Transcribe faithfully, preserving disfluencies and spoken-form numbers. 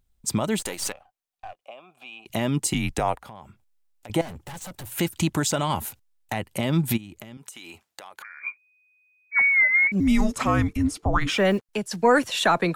It's Mother's Day sale at M V M T dot com. Again, that's up to fifty percent off at M V M T dot com. Mealtime inspiration. It's worth shopping